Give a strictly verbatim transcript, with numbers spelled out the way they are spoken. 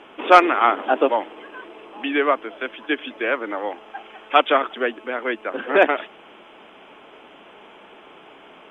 Zan, ato. Bon, bide bat, ez fite-fite, eh, bena, bon. Hatsa hartu behar baita.